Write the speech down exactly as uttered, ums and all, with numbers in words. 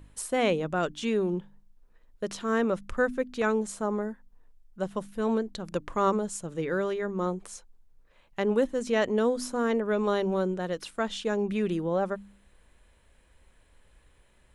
say about June, the time of perfect young summer, the fulfillment of the promise of the earlier months, and with as yet no sign to remind one that its fresh young beauty will ever